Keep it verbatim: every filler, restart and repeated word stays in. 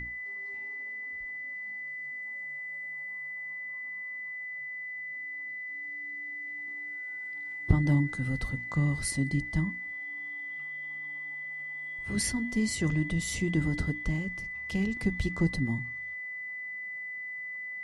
Pendant que votre corps se détend, vous sentez sur le dessus de votre tête quelques picotements.